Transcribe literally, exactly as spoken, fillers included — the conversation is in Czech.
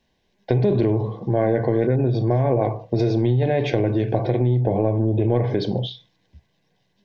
Tento druh má jako jeden z mála ze zmíněné čeledi patrný pohlavní dimorfismus.